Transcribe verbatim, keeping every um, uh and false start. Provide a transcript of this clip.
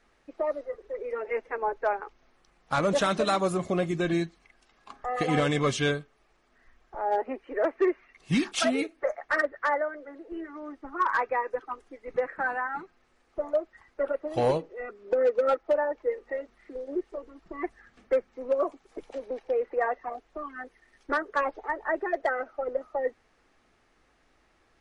بیشتر به جنس ایران اعتماد دارم. الان چند تا لوازم خونگی دارید که ایرانی باشه؟ هیچی راستش. هیچی؟ از الان این روزها اگر بخوام چیزی بخرم خب به خاطر بازار پر از جنس چینی شده که بسیار بی‌کیفیت هستن، من قطعا اگر در حال حاضر